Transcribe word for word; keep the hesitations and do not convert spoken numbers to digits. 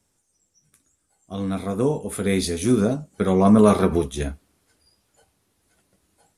El narrador ofereix ajuda però l'home la rebutja.